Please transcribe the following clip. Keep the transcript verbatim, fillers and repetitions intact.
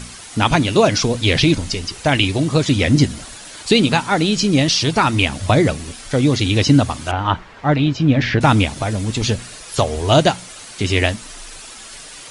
哪怕你乱说也是一种见解，但理工科是严谨的。所以你看二零一七年十大缅怀人物，这又是一个新的榜单啊。二零一七年十大缅怀人物就是走了的这些人。